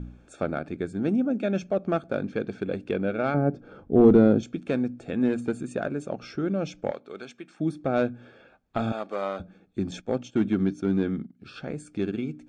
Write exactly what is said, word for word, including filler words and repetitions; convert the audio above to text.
Fanatiker sind. Wenn jemand gerne Sport macht, dann fährt er vielleicht gerne Rad oder spielt gerne Tennis. Das ist ja alles auch schöner Sport oder spielt Fußball. Aber ins Sportstudio mit so einem scheiß Gerät